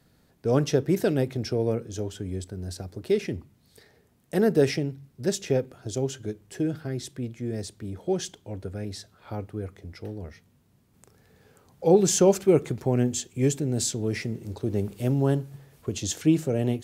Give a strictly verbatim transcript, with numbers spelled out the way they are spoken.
The on-chip Ethernet controller is also used in this application. In addition, this chip has also got two high-speed U S B host or device hardware controllers. All the software components used in this solution, including M Win, which is free for N X